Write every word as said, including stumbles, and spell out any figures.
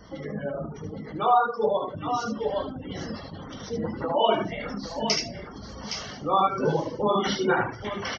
Yeah. No alcohol, no alcohol. No alcohol. No alcohol.